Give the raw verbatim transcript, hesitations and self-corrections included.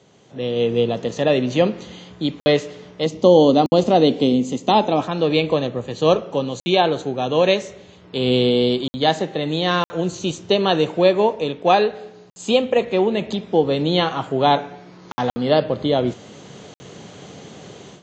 de, de la tercera división. Y pues esto da muestra de que se estaba trabajando bien con el profesor, conocía a los jugadores eh, y ya se tenía un sistema de juego, el cual siempre que un equipo venía a jugar a la Unidad Deportiva Vista